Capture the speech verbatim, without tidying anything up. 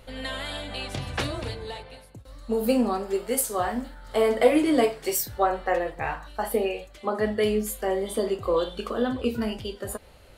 Moving on with this one, and I really like this one talaga kasi maganda yung style niya sa likod. Di ko alam if nakikita sa